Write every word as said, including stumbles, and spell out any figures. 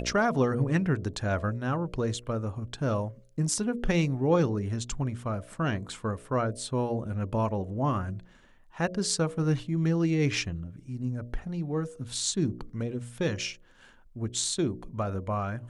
The traveler who entered the tavern, now replaced by the hotel, instead of paying royally his twenty-five francs for a fried sole and a bottle of wine, had to suffer the humiliation of eating a pennyworth of soup made of fish, which soup, by the by,